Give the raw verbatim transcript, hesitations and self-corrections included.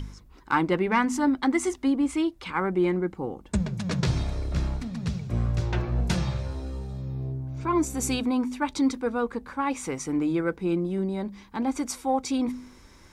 I'm Debbie Ransom, and this is B B C Caribbean Report. France this evening threatened to provoke a crisis in the European Union unless its fourteen